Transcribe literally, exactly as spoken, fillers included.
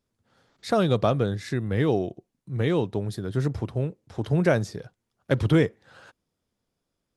上一个版本是没有没有东西的，就是普通普通战旗。哎，不对，